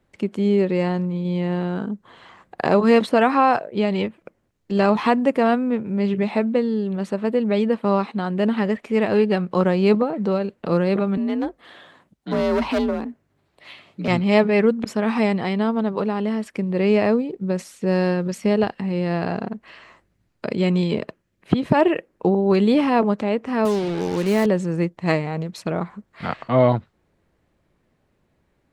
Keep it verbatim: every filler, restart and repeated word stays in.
كتير يعني. آه، وهي بصراحة يعني لو حد كمان م- مش بيحب المسافات البعيدة، فهو احنا عندنا حاجات كتيرة قوي جنب قريبة، دول قريبة مننا و- وحلوة. مم. يعني هي بيروت بصراحة، يعني اي نعم انا بقول عليها اسكندرية قوي، بس آه، بس هي لا، هي يعني في فرق، وليها متعتها و- وليها لذذتها يعني بصراحة. اه